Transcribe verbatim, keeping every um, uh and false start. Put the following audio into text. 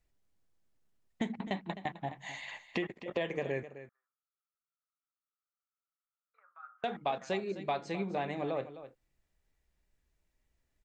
Tit tit कर रहे थे। सब बादशाह की बादशाह की गाने मतलब